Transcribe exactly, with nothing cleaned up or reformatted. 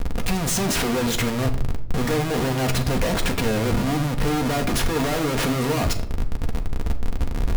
fifteen cents for registering it. The government will have to take extra care of it and even pay you back its full value if it is lost.